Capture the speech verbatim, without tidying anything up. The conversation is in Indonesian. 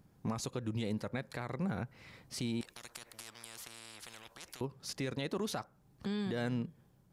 masuk ke dunia internet karena si arcade game-nya si Vanellope itu setirnya itu rusak. Hmm. Dan